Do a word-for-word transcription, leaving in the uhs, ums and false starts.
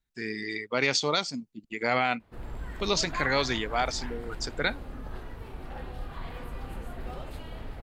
durante varias horas en que llegaban pues los encargados de llevárselo, etcétera.